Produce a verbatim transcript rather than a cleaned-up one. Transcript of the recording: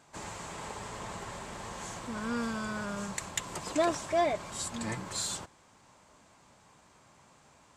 Mmm. Smells good. Stinks.